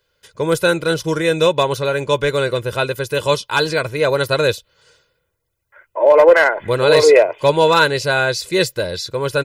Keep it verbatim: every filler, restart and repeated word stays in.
cómo están transcurriendo. Vamos a hablar en COPE con el concejal de festejos, Alex García. Buenas tardes. Hola, buenas. Bueno, Alex, días. ¿Cómo van esas fiestas? ¿Cómo están